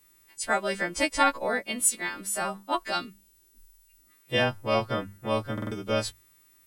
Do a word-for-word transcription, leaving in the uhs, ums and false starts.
It's probably from TikTok or Instagram. So welcome. Yeah, welcome. Welcome to the best